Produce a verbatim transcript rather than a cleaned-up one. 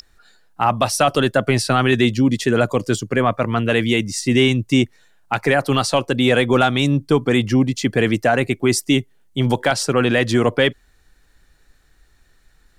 ha abbassato l'età pensionabile dei giudici della Corte Suprema per mandare via i dissidenti, ha creato una sorta di regolamento per i giudici per evitare che questi invocassero le leggi europee.